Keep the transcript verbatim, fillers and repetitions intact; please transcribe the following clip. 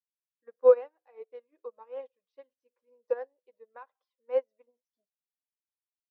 Le poème a été lu au mariage de Chelsea Clinton et de Mark Mezvinsky.